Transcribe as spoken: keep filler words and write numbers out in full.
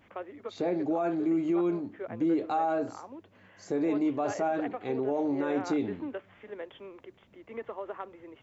Chen Guan Liuyun, B R Srinivasan and Wong Nai Chin.